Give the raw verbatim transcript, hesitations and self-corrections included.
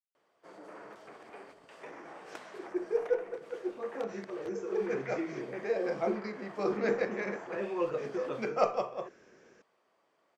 What kind of people are you serving at the gym? Hungry people. No.